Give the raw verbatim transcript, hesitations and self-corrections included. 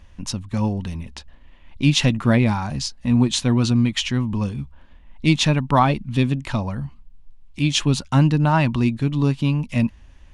of gold in it. Each had gray eyes, in which there was a mixture of blue. Each had a bright, vivid color. Each was undeniably good-looking and